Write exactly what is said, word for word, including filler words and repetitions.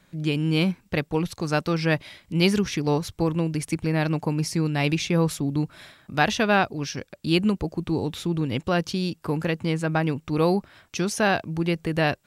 denne pre Poľsko za to, že nezrušilo spornú disciplinárnu komisiu Najvyššieho súdu. Varšava už jednu pokutu od súdu neplatí, konkrétne za baňu Turów. Čo sa bude teda